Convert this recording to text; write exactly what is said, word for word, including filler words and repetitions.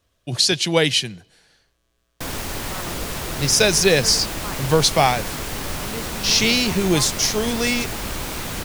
situation. He says this in verse five. She who is truly